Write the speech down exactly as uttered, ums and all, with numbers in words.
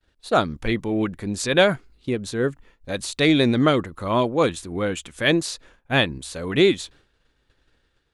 "Some people would consider," he observed, "that stealing the motor car was the worst offence, and so it is."